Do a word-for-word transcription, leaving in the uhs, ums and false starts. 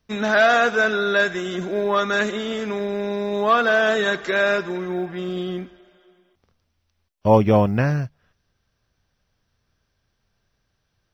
هذا الذي هو مهین ولا يكاد يبین. آیا نه